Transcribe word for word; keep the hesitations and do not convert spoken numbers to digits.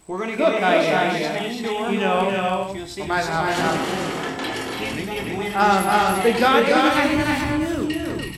We're going to get a, you know, you'll see. Um, um, but God, God, God,